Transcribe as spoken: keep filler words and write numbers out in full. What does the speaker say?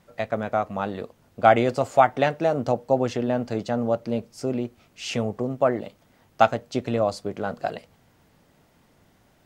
एकामेकाक मारल्यो। गाडयेचो फाटल्यांतल्यान धपको बशिल्ल्यान थंयच्यान वतले एक चली शेंवटून पडलें। ताका चिखले हॉस्पिटलांत घालें।